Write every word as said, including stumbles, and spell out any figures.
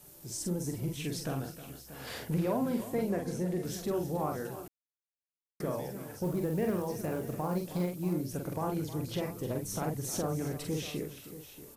as soon as it hits your stomach. The only thing that goes into distilled water will be the minerals that the body can't use, that the body has rejected outside the cellular tissue.